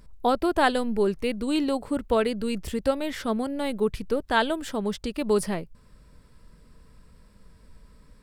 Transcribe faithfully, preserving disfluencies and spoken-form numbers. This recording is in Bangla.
অত তালম বলতে দুই লঘুর পরে দুই ধৃতমের সমন্বয়ে গঠিত তালম সমষ্টিকে বোঝায়।